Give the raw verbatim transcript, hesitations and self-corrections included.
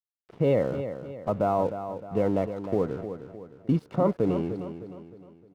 care about their next quarter. These companies